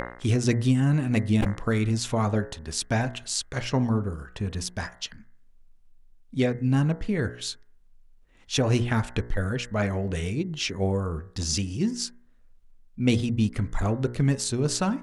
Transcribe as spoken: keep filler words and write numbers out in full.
He has again and again prayed his father to dispatch a special murderer to dispatch him. Yet none appears. Shall he have to perish by old age or disease? May he be compelled to commit suicide?